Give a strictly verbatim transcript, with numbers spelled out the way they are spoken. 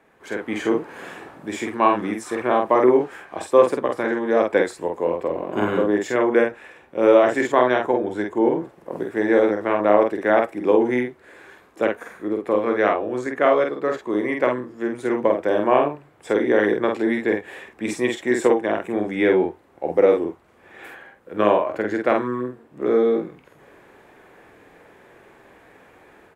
přepíšu, když jich mám víc těch nápadů a z toho se pak snažím udělat text okolo toho. Mm. To většinou jde, až když mám nějakou muziku, abych věděl, jak nám dávat ty krátký, dlouhý, tak do toho to dělám. Muzika, ale je to trošku jiný, tam vím zhruba téma, celý a jednotlivý ty písničky jsou k nějakému výjevu, obrazu. No, takže tam